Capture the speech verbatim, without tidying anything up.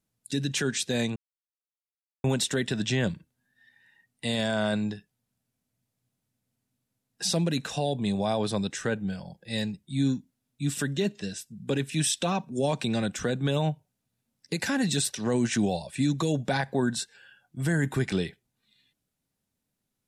did the church thing, and went straight to the gym. And somebody called me while I was on the treadmill, and you you forget this, but if you stop walking on a treadmill, it kind of just throws you off. You go backwards very quickly.